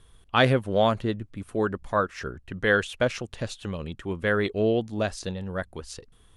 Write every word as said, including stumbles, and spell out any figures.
I have wanted, before departure, to bear special testimony to a very old lesson and requisite,